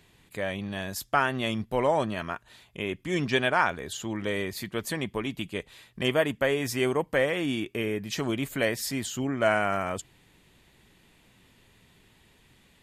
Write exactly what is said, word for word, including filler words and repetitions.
in Spagna, in Polonia, ma eh, più in generale sulle situazioni politiche nei vari paesi europei e, dicevo, i riflessi sulla